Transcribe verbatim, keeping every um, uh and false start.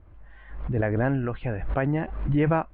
de la Gran Logia de España lleva